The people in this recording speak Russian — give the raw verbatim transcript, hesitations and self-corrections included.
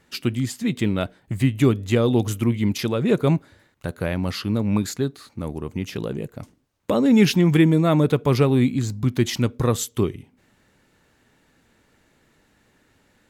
что действительно ведет диалог с другим человеком, такая машина мыслит на уровне человека. По нынешним временам это, пожалуй, избыточно простой